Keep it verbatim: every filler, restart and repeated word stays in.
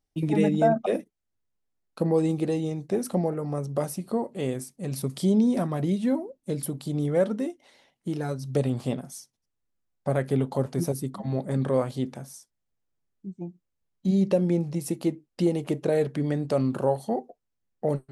Ingrediente, como de ingredientes, como lo más básico es el zucchini amarillo, el zucchini verde y las berenjenas, para que lo cortes así como en rodajitas. Sí, sí. Y también dice que tiene que traer pimentón rojo o